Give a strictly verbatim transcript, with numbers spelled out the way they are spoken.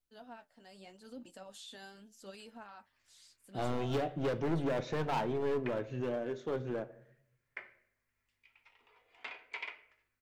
的话，可能研究都比较深，所以的话，怎么说？嗯，也也不是比较深吧，因为我是硕士。